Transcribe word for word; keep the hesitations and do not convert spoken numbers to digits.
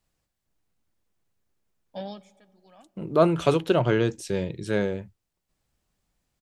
어, 진짜 누구랑? 난 가족들이랑 가려 했지. 이제